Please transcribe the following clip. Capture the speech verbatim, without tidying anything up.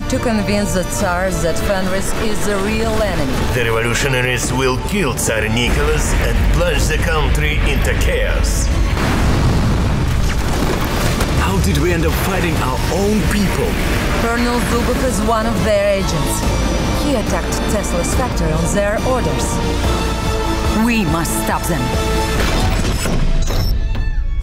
to convince the Tsars that Fenris is the real enemy. The revolutionaries will kill Tsar Nicholas and plunge the country into chaos. How did we end up fighting our own people? Colonel Zubov is one of their agents. He attacked Tesla's factory on their orders. We must stop them.